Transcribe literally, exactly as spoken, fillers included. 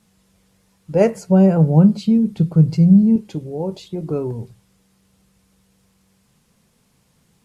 That's why I want you to continue toward your goal.